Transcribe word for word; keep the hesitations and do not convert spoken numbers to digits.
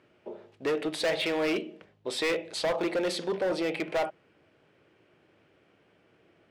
Deu tudo certinho aí? Você só clica nesse botãozinho aqui para